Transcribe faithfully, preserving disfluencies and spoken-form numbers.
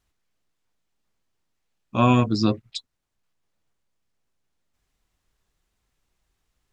اه بالظبط.